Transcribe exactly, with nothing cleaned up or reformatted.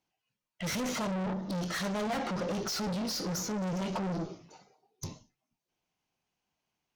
Récemment, il travailla pour Exodus au sein des Acolytes.